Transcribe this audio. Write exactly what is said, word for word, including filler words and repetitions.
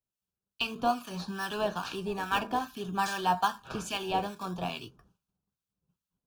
Entonces Noruega y Dinamarca firmaron la paz y se aliaron contra Erik.